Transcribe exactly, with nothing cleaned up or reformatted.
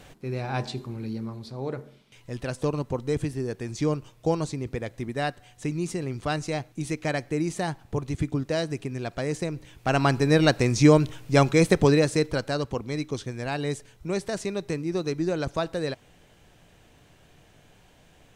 T D A H como le llamamos ahora. El trastorno por déficit de atención con o sin hiperactividad se inicia en la infancia y se caracteriza por dificultades de quienes la padecen para mantener la atención, y aunque este podría ser tratado por médicos generales, no está siendo atendido debido a la falta de la